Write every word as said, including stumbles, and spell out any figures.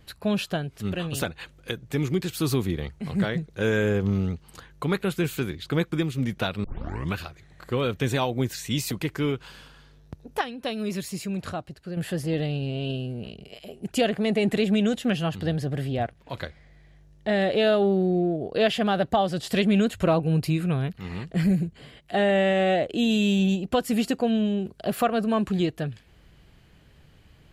constante hum. para mim. Sara, temos muitas pessoas a ouvirem, ok? um, como é que nós podemos fazer isto? Como é que podemos meditar na rádio? Tens aí algum exercício? O que é que... Tenho, tenho um exercício muito rápido que podemos fazer em, em teoricamente em três minutos, mas nós podemos abreviar. Ok. Uh, é, o, é a chamada pausa dos três minutos, por algum motivo, não é? Uhum. uh, e pode ser vista como a forma de uma ampulheta.